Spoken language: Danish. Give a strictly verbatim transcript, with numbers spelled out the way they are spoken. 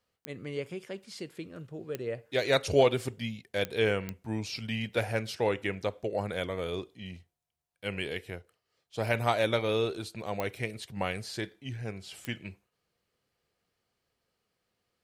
Men, men jeg kan ikke rigtig sætte fingeren på, hvad det er. Jeg, jeg tror det er fordi, at øhm, Bruce Lee, da han slår igennem, der bor han allerede i Amerika. Så han har allerede et sådan amerikansk mindset i hans film.